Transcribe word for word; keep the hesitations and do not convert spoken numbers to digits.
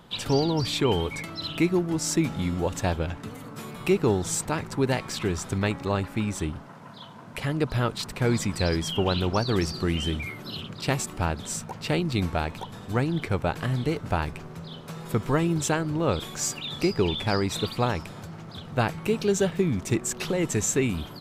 Tall or short, Giggle will suit you whatever. Giggle's stacked with extras to make life easy. Kanga pouched cozy toes for when the weather is breezy. Chest pads, changing bag, rain cover and it bag. For brains and looks, Giggle carries the flag. That Giggler's a hoot, it's clear to see.